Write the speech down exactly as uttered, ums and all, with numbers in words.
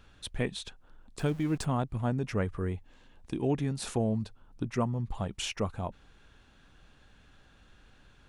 was pitched. Toby retired behind the drapery. The audience formed. The drum and pipes struck up.